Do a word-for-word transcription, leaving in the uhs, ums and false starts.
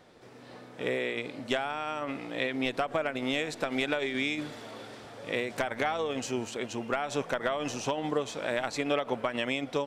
Eh, ya eh, mi etapa de la niñez también la viví eh, cargado en sus, en sus brazos, cargado en sus hombros, eh, haciendo el acompañamiento